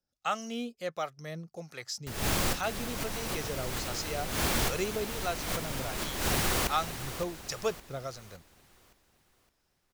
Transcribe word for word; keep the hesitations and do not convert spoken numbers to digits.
आंनि एपार्टमेन्ट कम्प्लेक्सनि थागिरिफोरनि गेजेराव सासेआ ओरैबायदि लाजिफोनांग्रा दि आं बिखौ जोबोद रागा जोंदों!